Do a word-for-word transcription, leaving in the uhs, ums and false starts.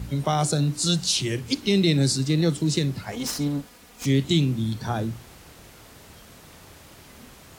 发生之前一点点的时间，就出现台新决定离开。